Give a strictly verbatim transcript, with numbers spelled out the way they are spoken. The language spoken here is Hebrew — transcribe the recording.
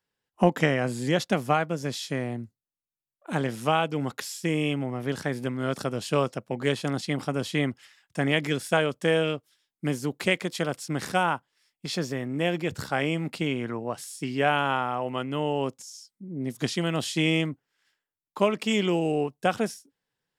אוקיי, אז יש את הווייב הזה שהלבד הוא מקסים, הוא מביא לך הזדמנויות חדשות, אתה פוגש אנשים חדשים, אתה נהיה גרסה יותר מזוקקת של עצמך, יש איזו אנרגיית חיים כאילו, עשייה, אומנות, נפגשים אנושיים, כל כאילו, תכלס,